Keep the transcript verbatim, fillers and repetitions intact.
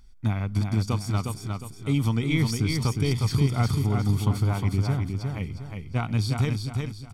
Nou ja, dus, nou, dus dat is inderdaad, inderdaad een van de eerste strategisch goed uitgevoerde moves van Ferrari dit jaar. Hey, hey, ja, en is het hele...